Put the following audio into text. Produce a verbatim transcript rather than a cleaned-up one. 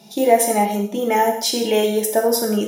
giras en Argentina, Chile y Estados Unidos.